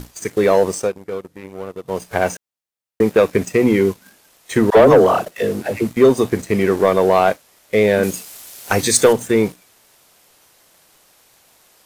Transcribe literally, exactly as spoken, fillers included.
basically all of a sudden go to being one of the most passive. I think they'll continue to run a lot, and I think Fields will continue to run a lot, and I just don't think